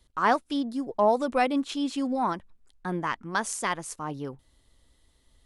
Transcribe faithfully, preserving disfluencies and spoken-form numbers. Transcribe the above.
I'll feed you all the bread and cheese you want, and that must satisfy you."